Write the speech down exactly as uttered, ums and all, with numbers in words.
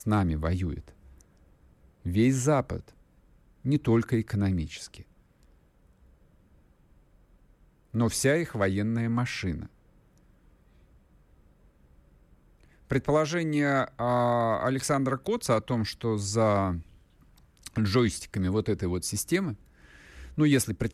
с нами воюет. Весь Запад, не только экономически. Но вся их военная машина. Предположение а, Александра Коца о том, что за джойстиками вот этой вот системы, ну, если